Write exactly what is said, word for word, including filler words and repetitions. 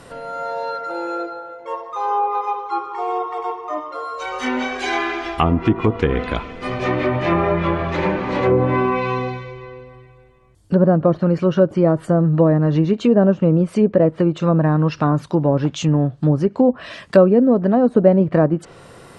Anticoteca. Dobar dan, poštovani slušalci, ja sam Bojana Žižić i u današnjoj emisiji predstavit ću vam ranu špansku božićnu muziku kao jednu od najosobenijih tradicija